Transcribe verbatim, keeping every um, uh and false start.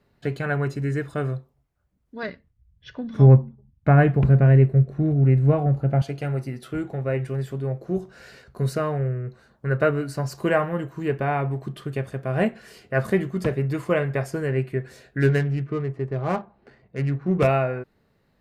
chacun la moitié des épreuves. Ouais, je comprends. Pour, pareil, pour préparer les concours ou les devoirs, on prépare chacun la moitié des trucs, on va une journée sur deux en cours. Comme ça, on on n'a pas besoin, scolairement, du coup, il n'y a pas beaucoup de trucs à préparer. Et après, du coup, ça fait deux fois la même personne avec euh, le même diplôme, et cetera. Et du coup, bah,